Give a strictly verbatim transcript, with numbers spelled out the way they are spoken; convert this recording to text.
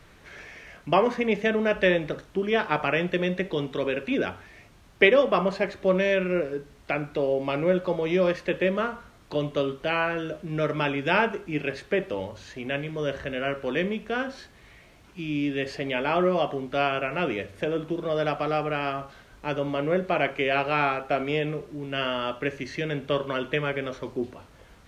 Vamos a iniciar una tertulia aparentemente controvertida, pero vamos a exponer tanto Manuel como yo este tema con total normalidad y respeto, sin ánimo de generar polémicas y de señalar o apuntar a nadie. Cedo el turno de la palabra a don Manuel para que haga también una precisión en torno al tema que nos ocupa.